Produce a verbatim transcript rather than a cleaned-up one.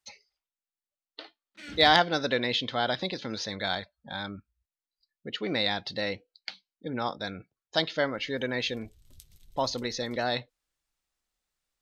Yeah, I have another donation to add. I think it's from the same guy, um, which we may add today. If not, then thank you very much for your donation. Possibly same guy.